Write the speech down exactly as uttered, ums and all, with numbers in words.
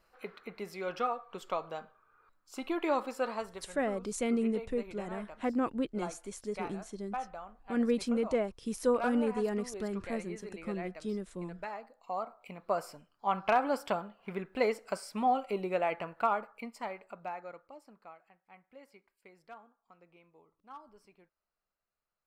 It, it is your job to stop them. Security officer has different Fred, descending the poop ladder, had not witnessed this little incident. On reaching the deck, he saw only the unexplained presence of the convict uniform. In a bag or in a person. On traveler's turn, he will place a small illegal item card inside a bag or a person card and, and place it face down on the game board. Now the security